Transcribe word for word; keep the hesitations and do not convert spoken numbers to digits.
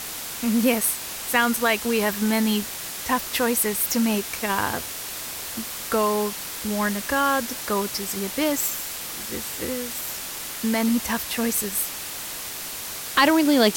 Yes, sounds like we have many tough choices to make. Uh, go warn a god, go to the abyss. This is many tough choices. I don't really like